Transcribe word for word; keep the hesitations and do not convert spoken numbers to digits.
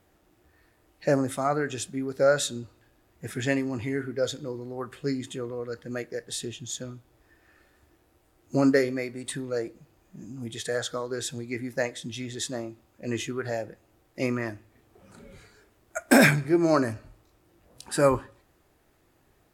Heavenly Father, just be with us. And if there's anyone here who doesn't know the Lord, please, dear Lord, let them make that decision soon. One day may be too late. And we just ask all this and we give you thanks in Jesus' name and as you would have it. Amen. Good morning. So